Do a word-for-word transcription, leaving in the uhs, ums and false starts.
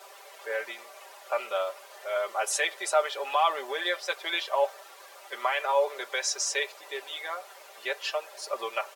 Berlin Thunder. Ähm, als Safeties habe ich Omari Williams natürlich, auch in meinen Augen der beste Safety der Liga. Jetzt schon, also nach